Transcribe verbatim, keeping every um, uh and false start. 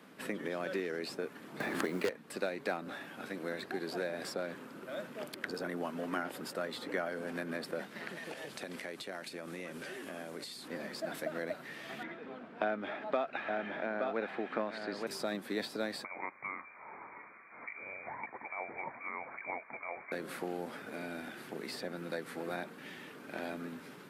I think the idea is that if we can get today done, I think we're as good as there. So there's only one more marathon stage to go, and then there's the ten K charity on the end, uh, which, you know, is nothing really. Um, but um, uh, weather forecast is the same for yesterday. So the day before, uh, forty-seven the day before that. Um,